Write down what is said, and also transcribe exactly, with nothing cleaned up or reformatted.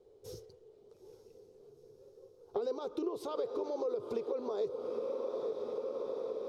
Además, tú no sabes cómo me lo explicó el maestro.